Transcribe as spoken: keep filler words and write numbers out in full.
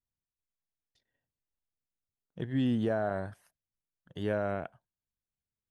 Et puis, il y a, il y a